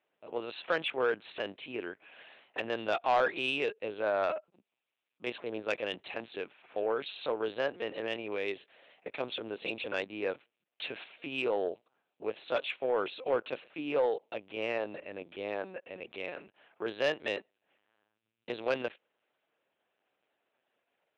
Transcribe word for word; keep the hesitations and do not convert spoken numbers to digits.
well, this French word sentir, and then the R E is a basically means like an intensive force. So resentment, in many ways, it comes from this ancient idea of to feel with such force, or to feel again and again and again. Resentment is when the